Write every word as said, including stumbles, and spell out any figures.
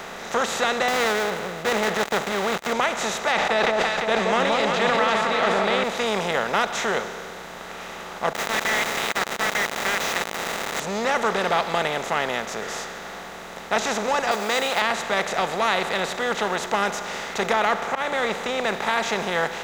First Sunday, you've been here just a few weeks, you might suspect that, that money and generosity are the main theme here. Not true. Our primary theme, our primary passion has never been about money and finances. That's just one of many aspects of life and a spiritual response to God. Our primary theme and passion here